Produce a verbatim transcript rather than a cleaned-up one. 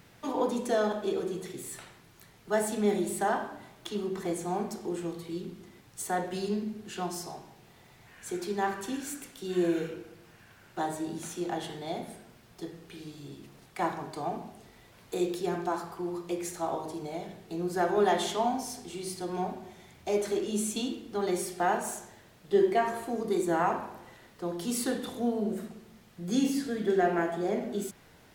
Auditeurs et auditrices, voici Mérissa qui vous présente aujourd'hui Sabine Janson. C'est une artiste qui est basée ici à Genève depuis quarante ans et qui a un parcours extraordinaire. Et nous avons la chance justement d'être ici dans l'espace de Carrefour des Arts, donc qui se trouve dix rue de la Madeleine, ici.